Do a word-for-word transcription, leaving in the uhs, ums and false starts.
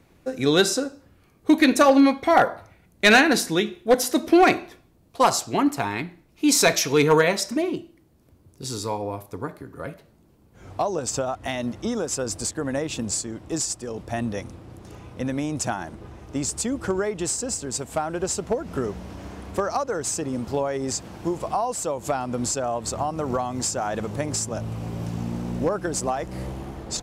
Elissa? Who can tell them apart? And honestly, what's the point? Plus, one time, he sexually harassed me. This is all off the record, right? Alyssa and Elissa's discrimination suit is still pending. In the meantime, these two courageous sisters have founded a support group for other city employees who've also found themselves on the wrong side of a pink slip. Workers like